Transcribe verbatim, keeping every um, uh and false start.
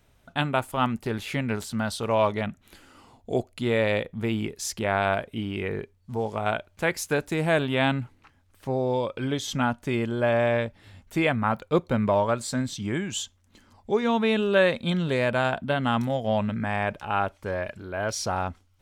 ända fram till kyndelsmässodagen. Och eh, vi ska i våra texter till helgen få lyssna till eh, temat uppenbarelsens ljus. Och jag vill inleda denna morgon med att läsa